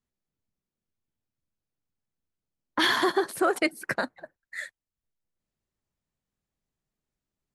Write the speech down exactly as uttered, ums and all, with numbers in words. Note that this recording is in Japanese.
あ、そうですか。